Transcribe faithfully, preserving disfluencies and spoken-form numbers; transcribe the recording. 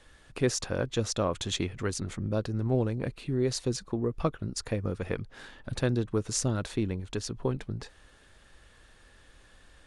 kissed her just after she had risen from bed in the morning, a curious physical repugnance came over him, attended with a sad feeling of disappointment.